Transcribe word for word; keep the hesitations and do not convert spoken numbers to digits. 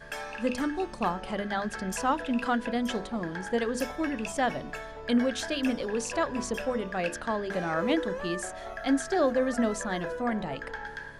The temple clock had announced in soft and confidential tones that it was a quarter to seven, in which statement it was stoutly supported by its colleague on our mantelpiece, and still there was no sign of Thorndyke.